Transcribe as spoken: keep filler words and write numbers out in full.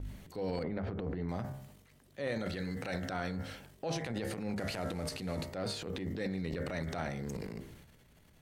είναι αυτό το βήμα. Ε, να βγαίνουμε prime time. Όσο και αν διαφωνούν κάποια άτομα της κοινότητας ότι δεν είναι για prime time